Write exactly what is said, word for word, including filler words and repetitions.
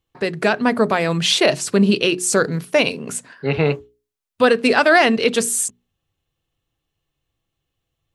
gut microbiome shifts when he ate certain things. Mm-hmm. But at the other end, it just